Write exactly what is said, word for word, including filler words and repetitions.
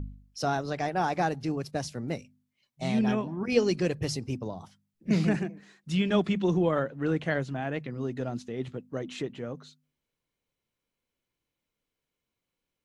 So I was like, I know I got to do what's best for me. And you know, I'm really good at pissing people off. Do you know people who are really charismatic and really good on stage, but write shit jokes?